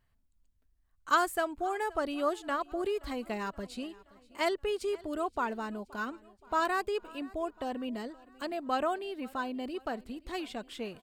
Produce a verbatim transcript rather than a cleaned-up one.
આ સંપૂર્ણ પરિયોજના પૂરી થઈ ગયા પછી એલપીજી પૂરો પાડવાનું કામ પારાદીપ ઇમ્પોર્ટ ટર્મિનલ અને બરૌની રિફાઇનરી પરથી થઈ શકશે.